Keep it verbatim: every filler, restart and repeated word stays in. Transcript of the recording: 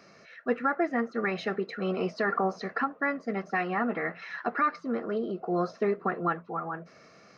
which represents the ratio between a circle's circumference and its diameter, approximately equals three point one four one.